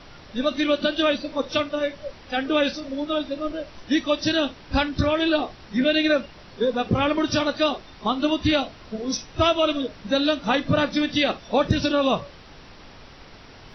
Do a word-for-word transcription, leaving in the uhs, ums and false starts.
ഇരുപത്തി ഇരുപത്തഞ്ച് വയസ്സ് കൊച്ചുണ്ടായിട്ട് രണ്ടു വയസ്സ് മൂന്ന് വയസ്സുകൊണ്ട് ഈ കൊച്ചിന് കൺട്രോളില്ല. ഇവനിങ്ങനെ വെപ്രാളം പിടിച്ച് നടക്കുക, മന്ദബുദ്ധിയ, ഇഷ്ടം പോലെ. ഇതെല്ലാം ഹൈപ്പർ ആക്ടിവിറ്റിയാ, ഓട്ടിസം രോഗം.